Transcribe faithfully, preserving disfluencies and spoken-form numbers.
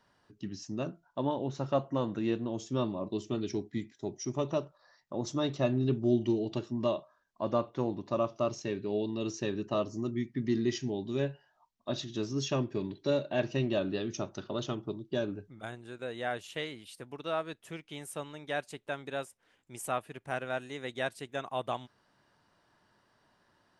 gibisinden. Ama o sakatlandı. Yerine Osimhen vardı. Osimhen de çok büyük bir topçu. Fakat Osimhen kendini buldu. O takımda adapte oldu. Taraftar sevdi. O onları sevdi tarzında büyük bir birleşim oldu ve açıkçası şampiyonluk da erken geldi. Yani üç hafta kala şampiyonluk geldi. Bence de ya şey işte burada abi Türk insanının gerçekten biraz misafirperverliği ve gerçekten adam